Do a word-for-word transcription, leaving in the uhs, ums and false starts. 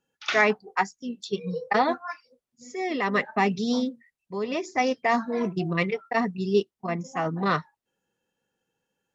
try to ask him, Cik Nia, selamat pagi. Boleh saya tahu di manakah bilik Puan Salma?